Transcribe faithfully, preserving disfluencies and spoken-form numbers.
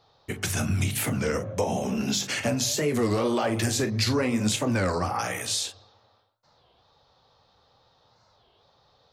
Rip the meat from their bones and savor the light as it drains from their eyes.